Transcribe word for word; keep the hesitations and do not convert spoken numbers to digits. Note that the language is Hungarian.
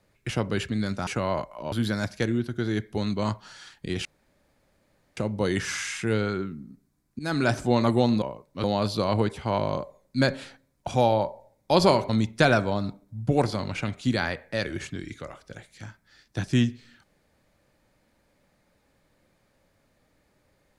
és abban is minden társa az üzenet került a középpontba, és abban is nem lett volna gondom azzal, hogyha mert ha az, a, ami tele van borzalmasan király erős női karakterekkel. Tehát így